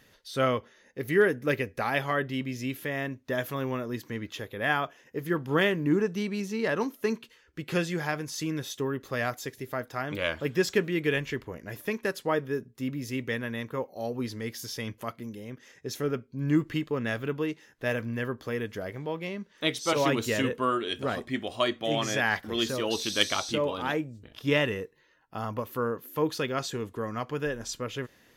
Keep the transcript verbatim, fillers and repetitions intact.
So if you're a, like a diehard D B Z fan, definitely want to at least maybe check it out. If you're brand new to D B Z, I don't think because you haven't seen the story play out sixty-five times, yeah. like this could be a good entry point. And I think that's why the D B Z, Bandai Namco, always makes the same fucking game, is for the new people inevitably that have never played a Dragon Ball game. Especially so with Super, it. Right. people hype on exactly. it, release so, the old shit that got so people in I it. I yeah. get it, um, but for folks like us who have grown up with it, and especially